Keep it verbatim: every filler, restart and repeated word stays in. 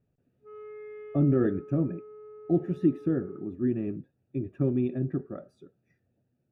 Under Inktomi, UltraSeek Server was renamed Inktomi Enterprise Search.